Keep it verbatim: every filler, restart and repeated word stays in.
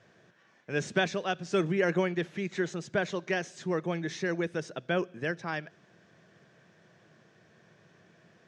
In this special episode, we are going to feature some special guests who are going to share with us about their time